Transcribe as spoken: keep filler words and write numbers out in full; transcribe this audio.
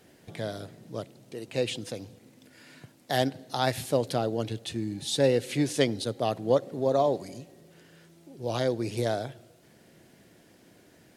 like a, what, dedication thing. And I felt I wanted to say a few things about what, what are we? Why are we here?